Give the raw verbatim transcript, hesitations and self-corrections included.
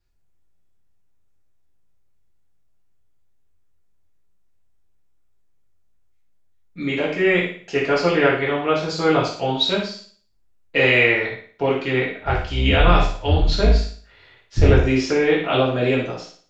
Mira que, qué casualidad que nombras eso de las once, eh, porque aquí a las once se les dice a las meriendas.